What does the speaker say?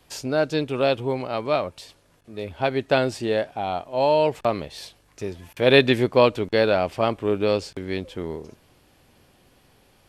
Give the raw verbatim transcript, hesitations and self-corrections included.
There's nothing to write home about. The inhabitants here are all farmers. It is very difficult to get our farm products even to